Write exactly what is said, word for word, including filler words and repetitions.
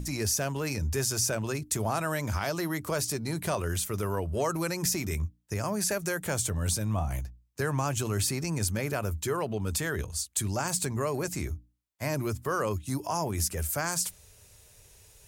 the assembly and disassembly to honoring highly requested new colors for their award-winning seating, they always have their customers in mind. Their modular seating is made out of durable materials to last and grow with you. And with Burrow, you always get fast,